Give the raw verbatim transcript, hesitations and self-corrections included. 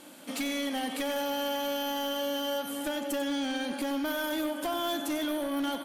كافة كما يقاتلونكم